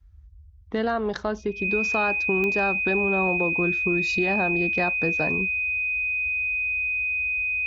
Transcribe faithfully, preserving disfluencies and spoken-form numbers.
دلم میخواست یکی دو ساعت تو اون جو بمونم و با گل فروشیه هم یه گپ بزنیم.